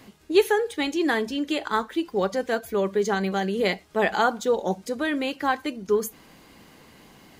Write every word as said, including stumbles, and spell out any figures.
ये film twenty nineteen के आखिरी क्वार्टर तक फ्लोर पे जाने वाली है, पर अब जो अक्टूबर में कार्तिक दोस्त